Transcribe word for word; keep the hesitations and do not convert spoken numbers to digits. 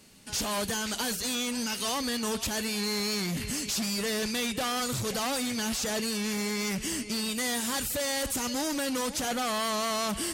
شادم از این مقام نوکری، شیر میدان خدای محشری، اینه حرف تموم نوکرا،